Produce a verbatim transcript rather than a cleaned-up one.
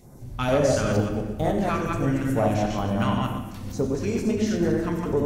I S O and have to turn the flash on and on, so please make sure you're comfortable